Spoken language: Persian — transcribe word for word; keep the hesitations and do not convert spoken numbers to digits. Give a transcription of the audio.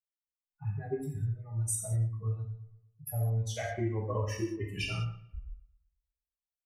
احمدی که همه را مسخره می‌کند می‌تواند شهری را به آشوب بکشاند.